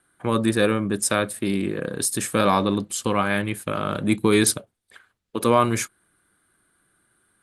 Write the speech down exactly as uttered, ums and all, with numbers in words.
الحمضات دي تقريبا بتساعد في استشفاء العضلات بسرعة يعني، فدي كويسة. وطبعا مش